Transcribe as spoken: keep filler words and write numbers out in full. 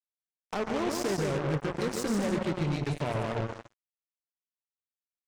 I will say though that there is some etiquette you need to follow.